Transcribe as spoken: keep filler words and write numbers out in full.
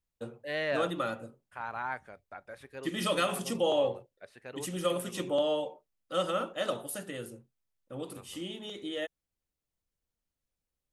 Não É, animada. caraca, tá, até achei que O era outro time time jogava jogando bola. futebol. Achei que era O outro time joga time jogando bola. futebol. Aham, é não, com certeza. É um outro Aham. time e é